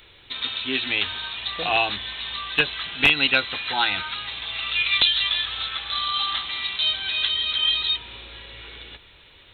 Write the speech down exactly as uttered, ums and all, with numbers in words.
excuse me, um, just mainly does the flying.